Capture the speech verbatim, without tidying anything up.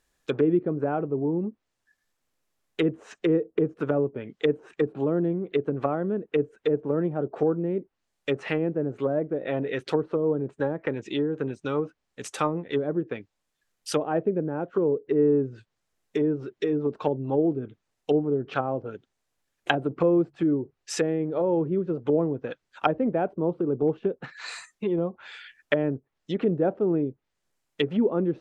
the baby comes out of the womb, it's it, it's developing. It's it's learning its environment. It's it's learning how to coordinate its hands and its legs and its torso and its neck and its ears and its nose, its tongue, everything. So I think the natural is is is what's called molded over their childhood, as opposed to saying, oh, he was just born with it. I think that's mostly like bullshit, you know? And you can definitely, if you under,